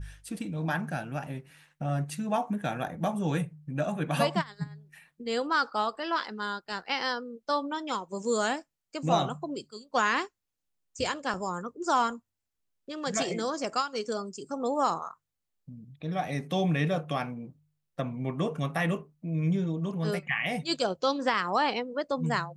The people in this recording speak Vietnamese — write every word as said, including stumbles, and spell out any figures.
siêu thị nó bán cả loại uh, chưa bóc với cả loại bóc rồi ấy. Đỡ phải Với bóc. cả là nếu mà có cái loại mà cả em, tôm nó nhỏ vừa vừa ấy, cái vỏ nó Vâng, không bị cứng quá ấy, chị ăn cả vỏ nó cũng giòn. Nhưng mà cái chị loại nấu cho trẻ con thì thường chị không nấu vỏ. cái loại tôm đấy là toàn tầm một đốt ngón tay, đốt như đốt ngón tay Ừ, cái ấy. như kiểu tôm rảo ấy, em biết tôm Ừ. rảo